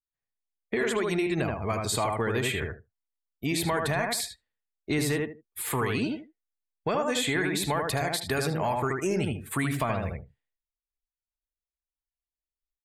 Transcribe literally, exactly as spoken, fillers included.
Here's what you need to know about the software this year. eSmartTax, is it free? Well, this year, eSmartTax doesn't offer any free filing.